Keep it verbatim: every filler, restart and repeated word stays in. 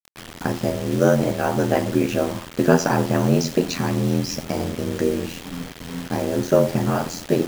I can learn another language oh, because I can only speak Chinese and English. I also cannot speak